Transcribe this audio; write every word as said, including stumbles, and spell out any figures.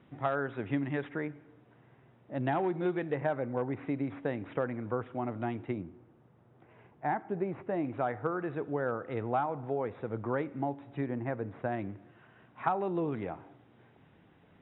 empires of human history. And now we move into heaven where we see these things, starting in verse one of nineteen. After these things I heard, as it were, a loud voice of a great multitude in heaven saying, Hallelujah!